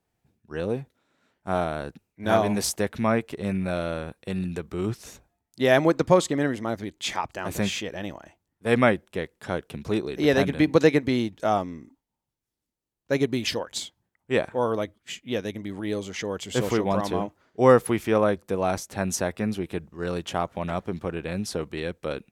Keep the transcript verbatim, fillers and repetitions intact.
Really? Uh, no. Having the stick mic in the in the booth. Yeah, and with the post game interviews might have to be chopped down I to shit anyway. They might get cut completely. Yeah, they could be, but they could be, um, they could be shorts. Yeah, or like yeah, they can be reels or shorts or if social we want promo. To. Or if we feel like the last ten seconds we could really chop one up and put it in, so be it. But